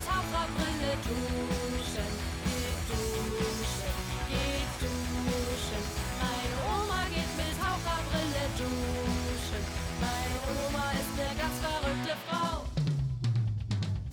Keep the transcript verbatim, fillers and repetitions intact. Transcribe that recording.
Taucherbrille duschen, geht duschen, geht duschen. Meine Oma geht mit Taucherbrille duschen. Meine Oma ist eine ganz verrückte Frau.